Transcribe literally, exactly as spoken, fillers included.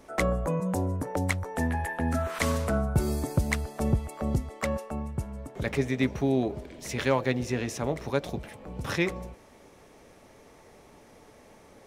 La Caisse des dépôts s'est réorganisée récemment pour être au plus près